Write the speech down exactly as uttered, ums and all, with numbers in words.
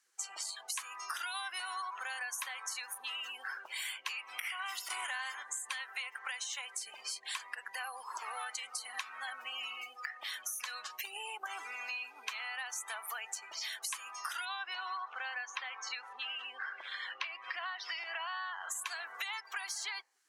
Всей кровью прорастайте в них, и каждый раз навек прощайтесь, когда уходите на миг. С любимыми не расставайтесь, всей кровью прорастайте в них, и каждый раз навек прощайтесь.